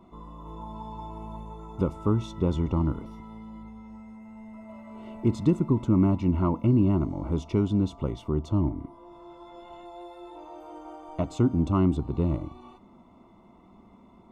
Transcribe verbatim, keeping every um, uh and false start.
The first desert on Earth. It's difficult to imagine how any animal has chosen this place for its home. At certain times of the day,